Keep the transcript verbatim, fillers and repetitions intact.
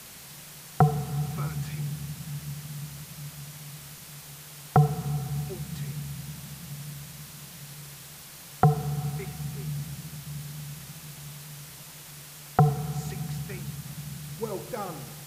thirteen, fourteen, fifteen, sixteen. Well done.